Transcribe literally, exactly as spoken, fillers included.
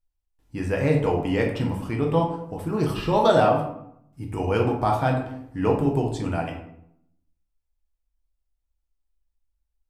יזהה את האובייקט שמפחיד אותו, או אפילו יחשוב עליו, יתעורר בו פחד לא פרופורציונלי.